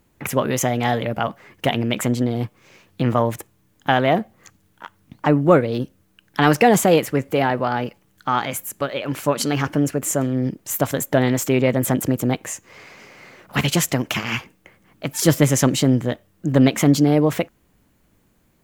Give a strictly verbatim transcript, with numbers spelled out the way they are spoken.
to what we were saying earlier about getting a mix engineer involved earlier. I worry, and I was going to say it's with D I Y artists, but it unfortunately happens with some stuff that's done in a studio then sent to me to mix, where they just don't care. It's just this assumption that the mix engineer will fix